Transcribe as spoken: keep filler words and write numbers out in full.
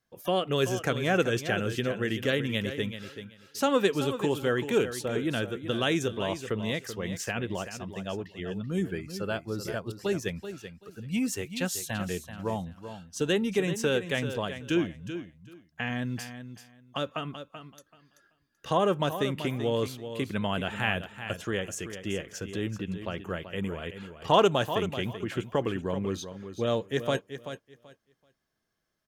fart noises fart coming noises out of those channels, you're not really you're gaining, not really anything. gaining anything. Some of it was, Some of course, was very, of course, good. very good. So, you know, so, the, you the know, laser the blast laser from the X-Wing sounded like something I would hear in the movie. So that was that was pleasing. But the music just sounded wrong. So then you get into games like Doom, and I, um, part of my thinking was, keeping in mind I had a three eighty-six D X, so Doom didn't play great anyway. Part of my thinking, which was probably wrong, was, well, if I...